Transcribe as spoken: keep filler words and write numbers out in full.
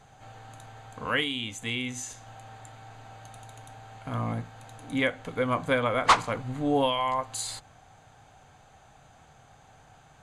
Raise these. Uh, yep, put them up there like that. It's like, what?